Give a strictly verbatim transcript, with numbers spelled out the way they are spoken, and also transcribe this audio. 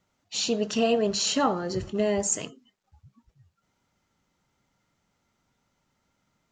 She became in charge of nursing.